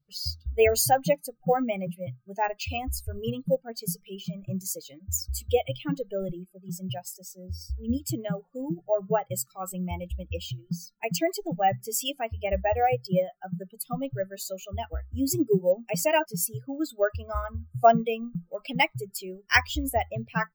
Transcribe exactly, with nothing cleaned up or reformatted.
They are subject to poor management without a chance for meaningful participation in decisions. To get accountability for these injustices, we need to know who or what is causing management issues. I turned to the web to see if I could get a better idea of the Potomac River Social Network. Using Google, I set out to see who was working on, funding, or connected to actions that impact